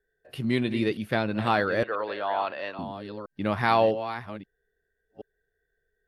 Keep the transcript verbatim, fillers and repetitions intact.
community that you found in higher ed early on, and you know how